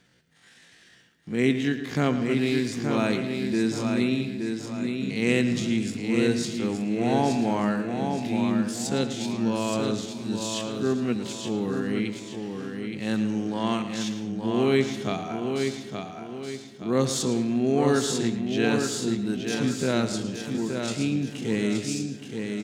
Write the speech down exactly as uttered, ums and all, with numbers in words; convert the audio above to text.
Major companies Major like companies Disney, like Disney, Angie's List, and Walmart, Walmart such laws discriminatory and launched boycott. boycott. Russell Moore suggested the two thousand fourteen case